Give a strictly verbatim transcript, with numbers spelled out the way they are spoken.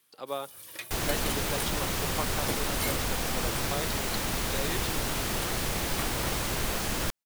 aber ich weiß nicht, ob ihr vielleicht schon mal so Podcast gehört habt, das ist aber das zweite Welt.